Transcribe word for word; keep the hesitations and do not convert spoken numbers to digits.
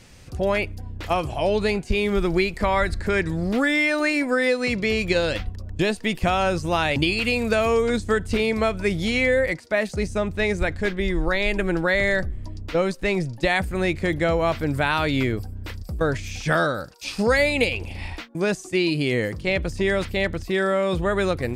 point of holding team of the week cards could really, really be good. Just because, like, needing those for team of the year, especially some things that could be random and rare, those things definitely could go up in value for sure. Training. Let's see here. Campus Heroes, Campus Heroes. Where are we looking?